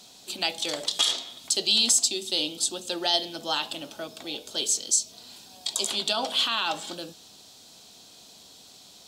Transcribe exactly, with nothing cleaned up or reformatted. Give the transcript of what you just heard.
connector to these two things with the red and the black in appropriate places. If you don't have one of